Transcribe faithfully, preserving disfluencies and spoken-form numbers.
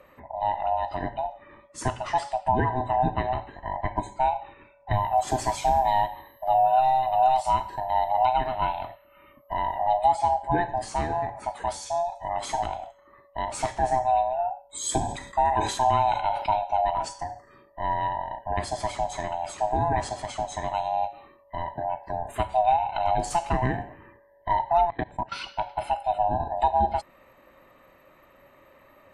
uh, karena satu host tak boleh mengetahui banyak uh, repository uh, sensation uh, namanya namanya saat uh, namanya bermain. Uh, ça peut concerne cette fois-ci euh, le sommeil. Euh, certains ingrédients sont pour le sommeil avec un intervalle instant, euh, la sensation de se réveiller sur vous, la sensation de se réveiller euh, un peu fatigué, euh, on sait que oui, euh, on approche effectivement de